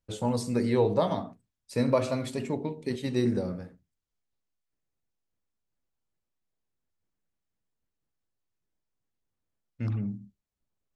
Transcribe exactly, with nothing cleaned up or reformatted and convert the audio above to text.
Sonrasında iyi oldu ama senin başlangıçtaki okul pek iyi değildi abi. Hı hı.